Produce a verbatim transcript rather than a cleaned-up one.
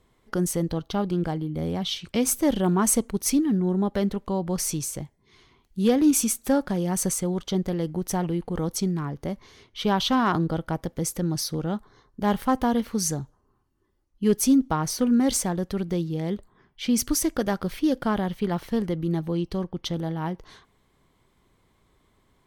când se întorceau din Galileea și Ester rămase puțin în urmă pentru că obosise. El insistă ca ea să se urce în teleguța lui cu roți înalte și așa încărcată peste măsură, dar fata refuză. Iuțind pasul, merse alături de el și îi spuse că dacă fiecare ar fi la fel de binevoitor cu celălalt,